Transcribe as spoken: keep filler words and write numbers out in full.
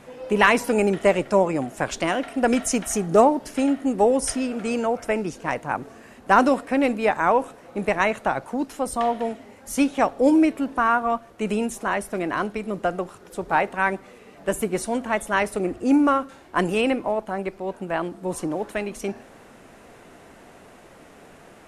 die Leistungen im Territorium verstärken, damit sie sie dort finden, wo sie die Notwendigkeit haben. Dadurch können wir auch im Bereich der Akutversorgung sicher unmittelbarer die Dienstleistungen anbieten und dadurch dazu beitragen, dass die Gesundheitsleistungen immer an jenem Ort angeboten werden, wo sie notwendig sind.